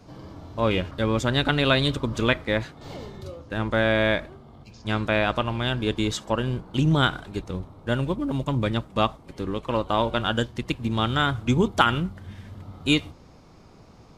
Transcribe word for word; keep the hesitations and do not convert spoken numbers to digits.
Oh iya, ya bahwasanya kan nilainya cukup jelek ya. Sampai nyampe apa namanya dia diskorin lima gitu. Dan gue menemukan banyak bug gitu. Lo kalau tahu kan ada titik di mana di hutan it